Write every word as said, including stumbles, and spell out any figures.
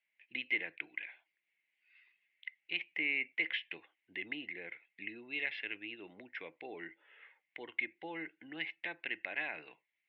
Literatura. Este texto de Miller le hubiera servido mucho a Paul, porque Paul no está preparado